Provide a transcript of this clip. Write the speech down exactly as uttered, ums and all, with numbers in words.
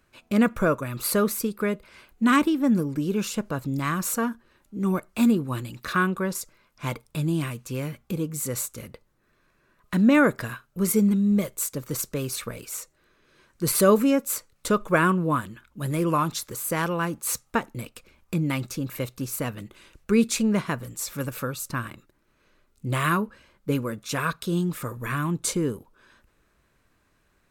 in a program so secret, not even the leadership of NASA nor anyone in Congress had any idea it existed. America was in the midst of the space race. The Soviets took round one when they launched the satellite Sputnik in nineteen fifty-seven, breaching the heavens for the first time. Now they were jockeying for round two.